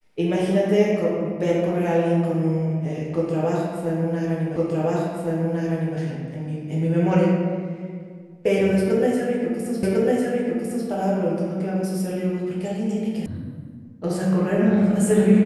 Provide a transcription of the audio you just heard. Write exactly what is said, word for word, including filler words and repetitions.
Imagínate co- ver correr a alguien con, un, eh, con trabajo, fue una gran, ima- con trabajo, fue una gran imagen en mi, en mi memoria. Pero después me dice, oye, ¿por qué estás, después me dice, oye, ¿por qué estás parada preguntando qué vamos a hacer? Le digo, "Pues porque alguien tiene que, o sea, correr no va a servir